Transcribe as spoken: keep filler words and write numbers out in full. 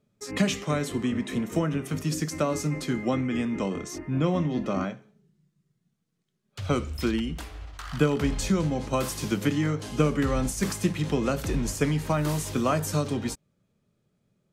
Cash prize will be between four hundred fifty-six thousand dollars to one million dollars. No one will die. Hopefully. There will be two or more parts to the video. There will be around sixty people left in the semi-finals. The lights out will be